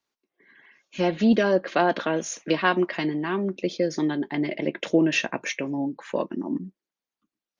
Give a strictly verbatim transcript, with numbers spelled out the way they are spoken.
Herr Vidal-Quadras, wir haben keine namentliche, sondern eine elektronische Abstimmung vorgenommen.